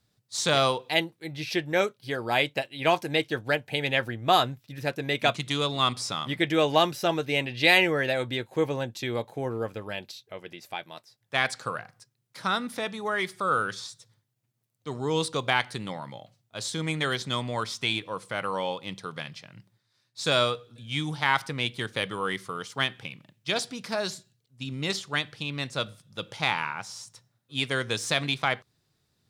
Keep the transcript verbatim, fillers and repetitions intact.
So, and you should note here, right, that you don't have to make your rent payment every month. You just have to make up. You could do a lump sum. You could do a lump sum at the end of January that would be equivalent to a quarter of the rent over these five months. That's correct. Come February first, the rules go back to normal, assuming there is no more state or federal intervention. So you have to make your February first rent payment. Just because the missed rent payments of the past, either the seventy-five